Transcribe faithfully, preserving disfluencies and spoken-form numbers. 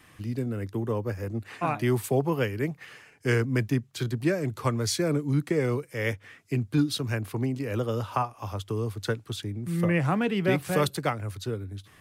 lige den anekdote op af hatten. Nej. Det er jo forberedt, ikke? Øh, men det, så det bliver en konverserende udgave af en bid, som han formentlig allerede har og har stået og fortalt på scenen før. Med ham er det i hvert fald... Det er ikke første gang, han fortæller den historie.